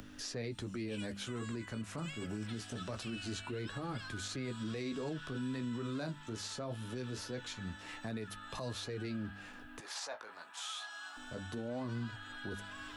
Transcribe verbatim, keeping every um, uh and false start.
Say to be inexorably confronted with Mister Butteridge's great heart, to see it laid open in relentless self-vivisection and its pulsating discernments adorned with